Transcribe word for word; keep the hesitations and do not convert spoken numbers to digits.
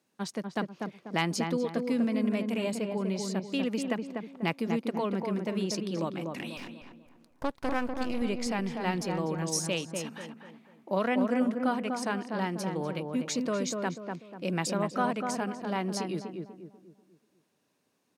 astetta, länsituulta kymmenen metriä sekunnissa, pilvistä, näkyvyyttä kolmekymmentäviisi kilometriä. Kotkarankki yhdeksän, länsilounas seitsemän. Orrengrund kahdeksan, länsiluode yksitoista, Emäsalo kahdeksan, länsi yksi.